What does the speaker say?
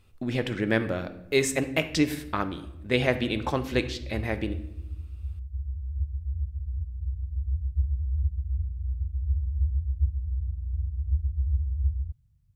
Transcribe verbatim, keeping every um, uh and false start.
we have to remember, is an active army. They have been in conflict and have been